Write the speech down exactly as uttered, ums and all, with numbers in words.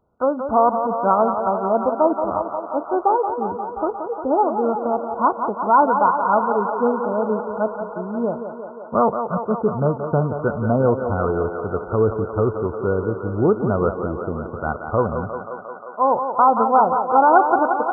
Those pods dissolved by the ebb of April. As for Viking, Percy Dale do a fantastic write about how many kills they every touch of the year. Well, I guess it makes sense that mail carriers for the Poetry Postal Service would know a few things about poems. Oh, by the way, when I opened up the